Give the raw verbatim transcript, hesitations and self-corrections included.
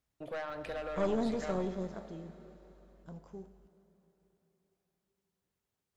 Comunque anche la loro Oh, you want this musica. or you first? Up to you. I'm cool.